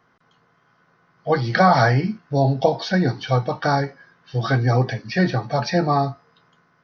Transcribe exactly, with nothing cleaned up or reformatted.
我而家喺旺角西洋菜北街，附近有停車場泊車嗎